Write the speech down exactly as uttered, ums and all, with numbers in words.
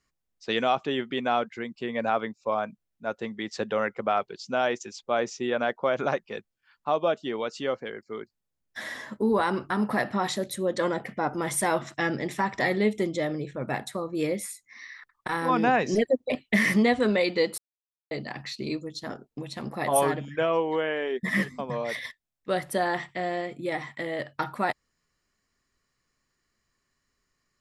So, you know, after you've been out drinking and having fun, nothing beats a doner kebab. It's nice, it's spicy, and I quite like it. How about you? What's your favorite food? Oh, I'm I'm quite partial to a doner kebab myself. Um, in fact, I lived in Germany for about twelve years. Oh, Um, nice. never ma- never made it actually, which I'm which I'm quite Oh, sad about. no way. Come on. But uh, uh, yeah, uh, I quite